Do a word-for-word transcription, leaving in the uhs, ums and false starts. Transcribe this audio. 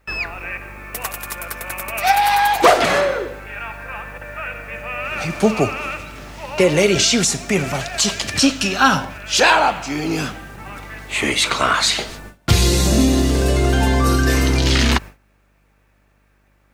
Hey, Poo-Poo, that lady, she was a bit of a cheeky, cheeky out. Shut up, Junior. She's classy.